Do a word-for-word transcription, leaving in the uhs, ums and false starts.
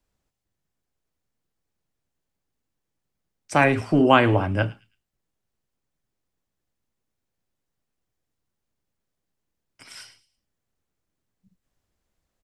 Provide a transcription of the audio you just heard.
在户外玩的，